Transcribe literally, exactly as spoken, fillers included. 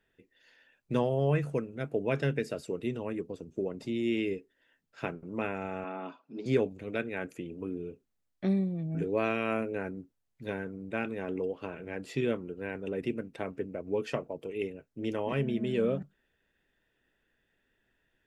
น้อยคนนะผมว่าจะเป็นสัดส่วนที่น้อยอยู่พอสมควรที่หันมานิยมทางด้านงานฝีมืออืหรือมว่างานงานด้านงานโลหะงานเชื่อมหรืองานอะไรที่มันทำเป็นแบบเวิร์กช็อปของตัวเองอะมีน้ออืยมีไม่เยอะม